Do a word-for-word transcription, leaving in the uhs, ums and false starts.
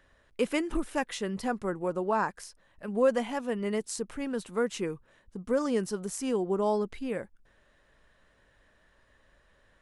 If imperfection tempered were the wax, and were the heaven in its supremest virtue, the brilliance of the seal would all appear.